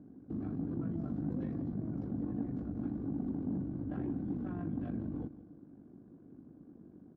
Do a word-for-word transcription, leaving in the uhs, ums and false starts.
第一ターミナルの